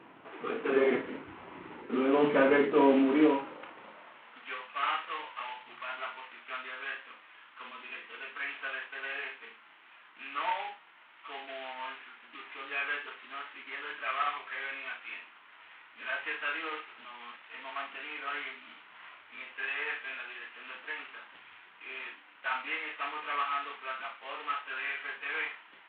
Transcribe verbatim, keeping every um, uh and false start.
Este, luego que Alberto murió, yo paso a ocupar la posición de Alberto como director de prensa de C D S, no como en sustitución de Alberto, sino siguiendo el trabajo que él venía haciendo. Gracias a Dios nos hemos mantenido ahí en, en el C D F, en la dirección de prensa. Eh, también estamos trabajando plataforma C D F T V,